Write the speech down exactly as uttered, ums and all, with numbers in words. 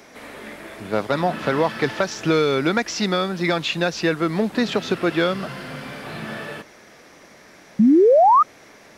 Il va vraiment falloir qu'elle fasse le, le maximum, Zigancina, si elle veut monter sur ce podium.